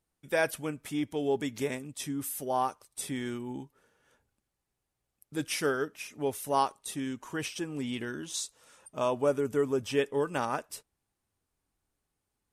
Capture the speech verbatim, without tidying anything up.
that's when people will begin to flock to the church, will flock to Christian leaders, uh, whether they're legit or not.